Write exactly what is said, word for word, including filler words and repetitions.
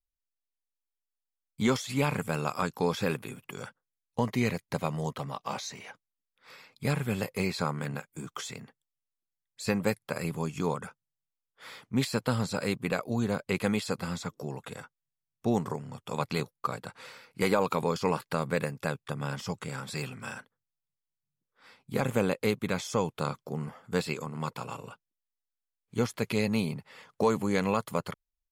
Jos Järvellä aikoo selviytyä, on tiedettävä muutama asia. Järvelle ei saa mennä yksin. Sen vettä ei voi juoda. Missä tahansa ei pidä uida eikä missä tahansa kulkea. Puunrungot ovat liukkaita ja jalka voi solahtaa veden täyttämään sokeaan silmään. Järvelle ei pidä soutaa, kun vesi on matalalla. Jos tekee niin, koivujen latvat